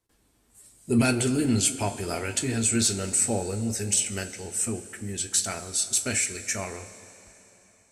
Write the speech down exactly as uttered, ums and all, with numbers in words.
The mandolin's popularity has risen and fallen with instrumental folk music styles, especially choro.